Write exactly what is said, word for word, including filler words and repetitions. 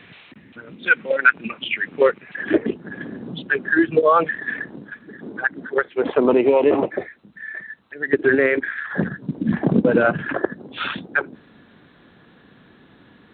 That's it, boy, nothing much to report. Just been cruising along, back and forth with somebody who I didn't ever get their name, but uh, I'm